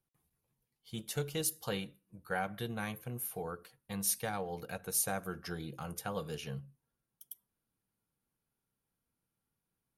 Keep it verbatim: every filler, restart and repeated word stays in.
He took his plate, grabbed a knife and fork, and scowled at the savagery on television.